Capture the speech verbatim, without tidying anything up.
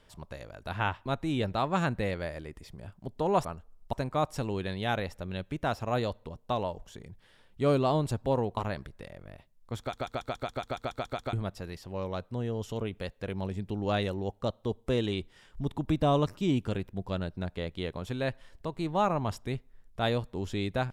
T V:ltä. Häh? Mä tiedän, tää on vähän T V-elitismiä, mutta tollasten katseluiden järjestäminen pitäisi rajoittua talouksiin, joilla on se poru parempi T V. Koska ryhmät chatissä voi olla, että no joo, sori Petteri, mä olisin tullut äijän luo kattoo peliä, mut kun pitää olla kiikarit mukana, että näkee kiekon. Silleen, toki varmasti tää johtuu siitä,